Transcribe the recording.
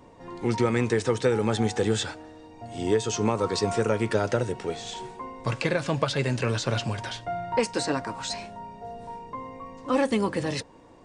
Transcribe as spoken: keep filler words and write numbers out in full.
Últimamente está usted de lo más misteriosa. Y eso sumado a que se encierra aquí cada tarde, pues... ¿Por qué razón pasa ahí dentro de las horas muertas? Esto es el acabose. Ahora tengo que dar...